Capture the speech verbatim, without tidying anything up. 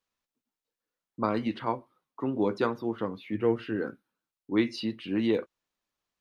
马逸超，中国江苏省徐州市人，围棋职业。